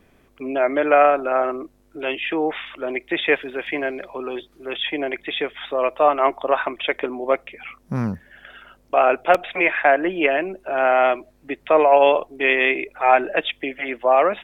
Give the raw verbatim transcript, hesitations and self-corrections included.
بنعملها لن لنشوف لنكتشف إذا فينا أو ليش فينا نكتشف سرطان عنق الرحم بشكل مبكر. م. بقى الباب سمير حاليا آه بيطلعوا على ال إتش بي في فيروس